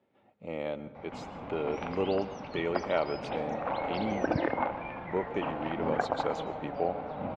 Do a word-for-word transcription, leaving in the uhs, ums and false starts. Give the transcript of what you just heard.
And it's the little daily habits in any book that you read about successful people.